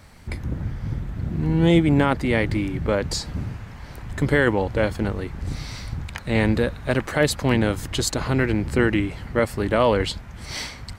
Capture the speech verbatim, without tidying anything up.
maybe not the I D, but comparable, definitely. And at a price point of just one hundred thirty roughly dollars,